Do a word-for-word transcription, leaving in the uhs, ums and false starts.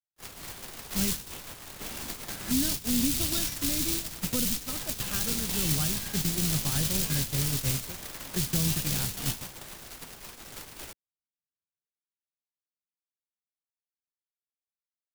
Like, not legalist maybe, but if it's not the pattern of your life to be in the Bible on a daily basis, you're going to be asking for it.